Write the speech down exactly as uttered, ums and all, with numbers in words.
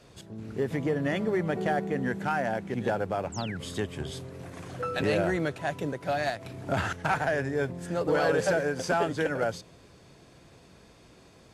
If you get an angry macaque in your kayak, you got about a hundred stitches. An yeah. angry macaque in the kayak. It's not the well, it, it sounds interesting.